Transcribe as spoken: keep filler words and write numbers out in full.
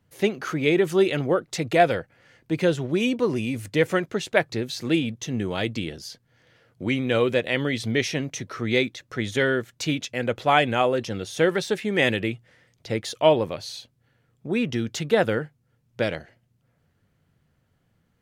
think creatively, and work together because we believe different perspectives lead to new ideas. We know that Emory's mission to create, preserve, teach, and apply knowledge in the service of humanity takes all of us. We do together better.